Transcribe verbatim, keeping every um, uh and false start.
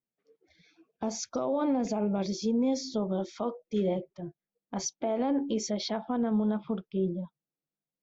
Es couen les albergínies sobre foc directe, es pelen i s'aixafen amb una forquilla.